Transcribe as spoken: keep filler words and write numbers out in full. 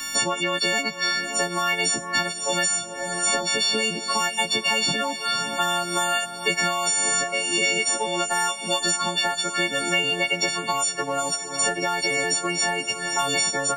What you're doing to mine is selfishly quite educational, um, because it's all about what does contract forbidden mean in different parts of the world. So the idea is we take our listeners